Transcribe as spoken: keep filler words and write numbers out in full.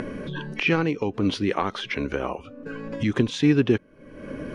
Johnny opens the oxygen valve. You can see the difference.